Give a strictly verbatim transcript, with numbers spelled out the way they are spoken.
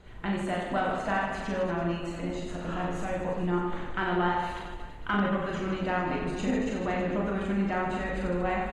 And he said, well, I've started to drill now, I need to finish. I said, I'm sorry, but you're not. And I left. And my brother's running down, it was Churchill Way, my brother was running down Churchill Way.